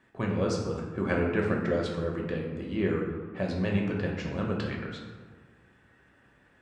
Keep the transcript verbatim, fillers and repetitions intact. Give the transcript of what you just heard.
Queen Elizabeth, who had a different dress for every day of the year, has many potential imitators.